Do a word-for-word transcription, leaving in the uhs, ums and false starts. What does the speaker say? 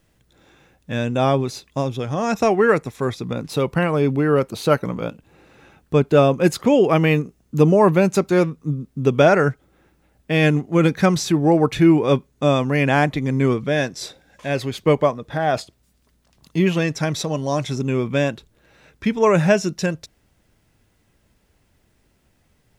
And I was, I was like, huh, I thought we were at the first event. So apparently we were at the second event. But um, it's cool. I mean, the more events up there, the better. And when it comes to World War Two uh, uh, reenacting and new events, as we spoke about in the past, usually anytime someone launches a new event, people are hesitant